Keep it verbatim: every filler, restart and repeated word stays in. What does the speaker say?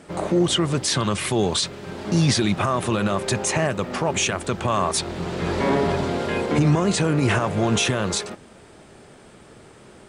quarter of a ton of force, easily powerful enough to tear the prop shaft apart. He might only have one chance.